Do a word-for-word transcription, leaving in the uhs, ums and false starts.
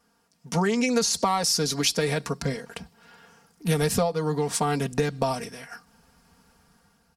bringing the spices which they had prepared. Again, they thought they were going to find a dead body there.